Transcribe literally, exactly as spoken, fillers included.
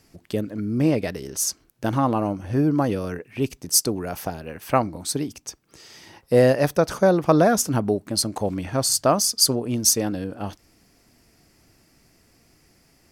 boken Megadeals. Den handlar om hur man gör riktigt stora affärer framgångsrikt. Efter att själv ha läst den här boken som kom i höstas så inser jag nu att